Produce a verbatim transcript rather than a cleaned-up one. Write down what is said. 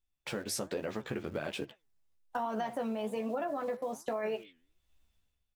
turned to something I never could have imagined. Oh, that's amazing. What a wonderful story.